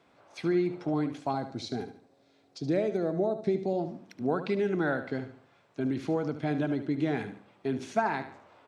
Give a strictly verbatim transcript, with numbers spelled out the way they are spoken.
three point five percent. Today, there are more people working in America than before the pandemic began. In fact,